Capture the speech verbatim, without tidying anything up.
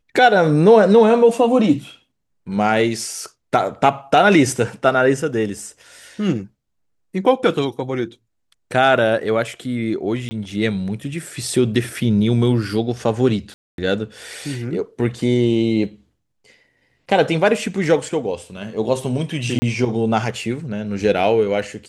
Cara, não é, não é o meu favorito, mas tá, tá, tá na lista, tá na lista deles. Hum, e qual que é o teu jogo favorito? Cara, eu acho que hoje em dia é muito difícil eu definir o meu jogo favorito, tá ligado? Uhum, Eu, porque, cara, tem vários tipos de jogos que eu gosto, né? Eu gosto muito de sim. jogo narrativo, né? No geral, eu acho